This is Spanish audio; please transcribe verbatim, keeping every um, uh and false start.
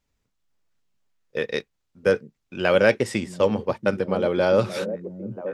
Eh, eh, de- la verdad que sí, somos bastante mal hablados.